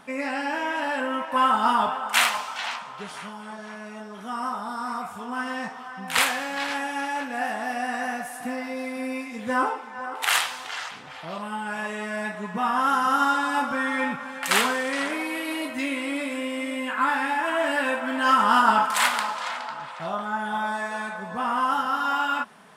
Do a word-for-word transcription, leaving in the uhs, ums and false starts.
الطاب دخل الغفلة بلا استئذان حرق باب الوديعة بنار حرق باب